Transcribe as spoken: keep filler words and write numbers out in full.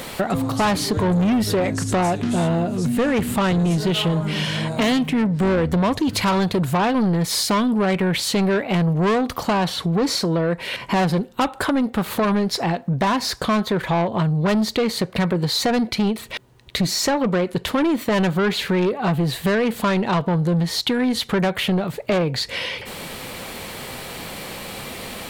of classical music, but a very fine musician. Andrew Bird, the multi-talented violinist, songwriter, singer, and world-class whistler, has an upcoming performance at Bass Concert Hall on Wednesday, September the seventeenth, to celebrate the twentieth anniversary of his very fine album, The Mysterious Production of Eggs.